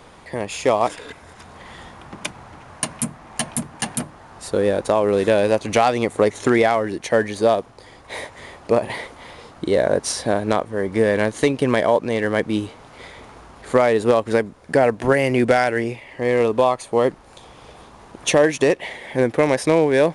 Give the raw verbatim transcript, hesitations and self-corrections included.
kind of shot. So yeah, that's all it really does. After driving it for like three hours, it charges up. But yeah, that's uh, not very good. And I'm thinking my alternator might be fried as well, because I got a brand new battery right out of the box for it. Charged it, and then put on my snowmobile.